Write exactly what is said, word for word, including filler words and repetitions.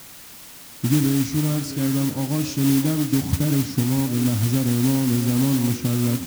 دیگه بهشون عرض کردم آقا شنیدم دختر شما به محضر امام زمان مشرف